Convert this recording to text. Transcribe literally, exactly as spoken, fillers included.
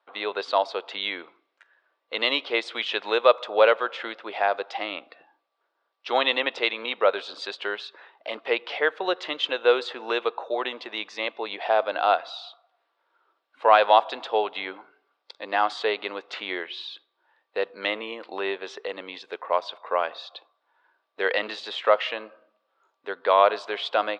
reveal this also to you. In any case, we should live up to whatever truth we have attained. Join in imitating me, brothers and sisters, and pay careful attention to those who live according to the example you have in us. For I have often told you, and now say again with tears, that many live as enemies of the cross of Christ. Their end is destruction, their God is their stomach,